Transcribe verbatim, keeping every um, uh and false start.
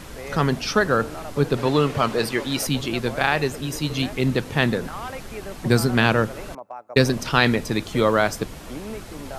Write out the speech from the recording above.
common trigger with the balloon pump is your E C G. The V A D is E C G independent. It doesn't matter. It doesn't time it to the Q R S.